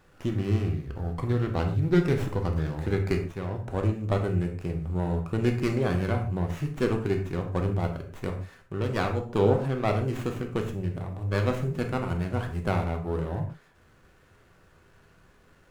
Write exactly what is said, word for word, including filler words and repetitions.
느낌이 어, 그녀를 많이 힘들게 했을 것 같네요. 그랬겠죠. 버림받은 느낌, 뭐 그 느낌이 아니라 뭐 실제로 그랬죠. 버림받았죠. 물론 야곱도 할 말은 있었을 것입니다. 뭐 내가 선택한 아내가 아니다라고요.